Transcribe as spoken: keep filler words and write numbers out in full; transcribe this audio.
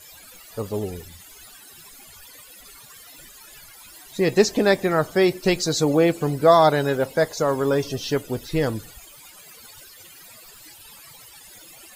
of the Lord. See, a disconnect in our faith takes us away from God, and it affects our relationship with Him.